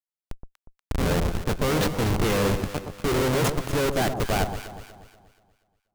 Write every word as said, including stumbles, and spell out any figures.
The first thing is to let's go back to that.